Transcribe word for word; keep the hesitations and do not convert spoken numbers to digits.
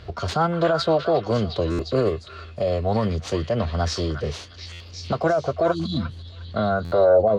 カサンドラ症候群という、えー、ものについての話です。まあ、これは心にうんと